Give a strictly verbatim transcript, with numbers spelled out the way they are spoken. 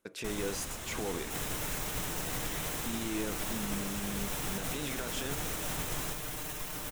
Gdzie jest człowiek. I mm, na pięć graczy